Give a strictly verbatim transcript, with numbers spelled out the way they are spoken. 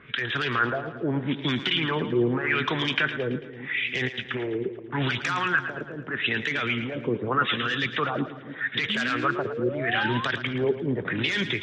prensa me manda un, un trino de un medio de comunicación en el que publicaban la carta del presidente Gaviria al Consejo Nacional Electoral declarando al Partido Liberal un partido independiente.